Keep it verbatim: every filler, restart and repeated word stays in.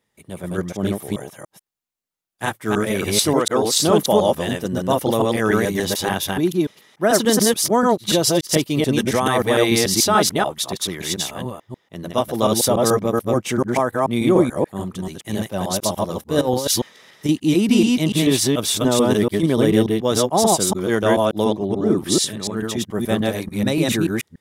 November twenty-fourth. After a historical snowfall event in the Buffalo area this past week, residents weren't just taking to the driveways and sidewalks to clear snow. In the Buffalo suburb of Orchard Park, New York, home to the N F L's Buffalo Bills, the eighty inches of snow that accumulated was also cleared off local roofs in order to prevent a major